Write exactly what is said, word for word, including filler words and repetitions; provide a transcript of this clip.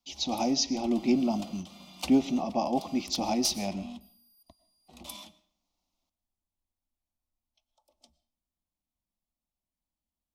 Nicht so heiß wie Halogenlampen, dürfen aber auch nicht so heiß werden.